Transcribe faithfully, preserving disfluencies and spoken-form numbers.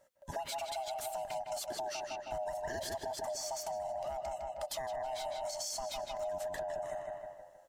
Quick strategic thinking is crucial, but most of us consistently abandon determination as essential to overcoming them.